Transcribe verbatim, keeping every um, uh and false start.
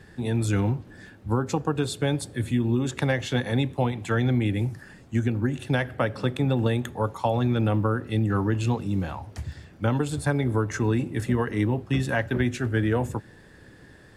in Zoom. Virtual participants, if you lose connection at any point during the meeting, you can reconnect by clicking the link or calling the number in your original email. Members attending virtually, if you are able, please activate your video for